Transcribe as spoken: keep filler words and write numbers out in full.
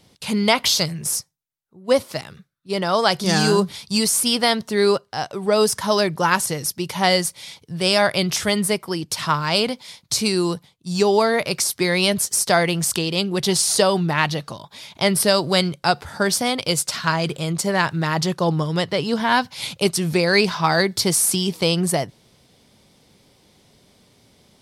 connections with them. You know, like yeah. you, you see them through uh, rose colored glasses because they are intrinsically tied to your experience starting skating, which is so magical. And so when a person is tied into that magical moment that you have, it's very hard to see things that